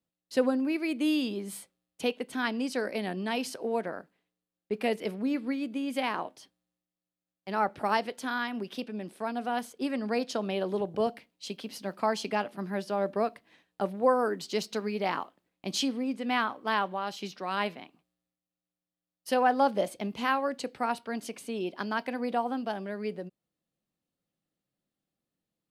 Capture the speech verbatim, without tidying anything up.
So when we read these, take the time. These are in a nice order, because if we read these out in our private time, we keep them in front of us. Even Rachel made a little book. She keeps in her car. She got it from her daughter, Brooke, of words just to read out. And she reads them out loud while she's driving. So I love this. Empowered to prosper and succeed. I'm not going to read all of them, but I'm going to read them.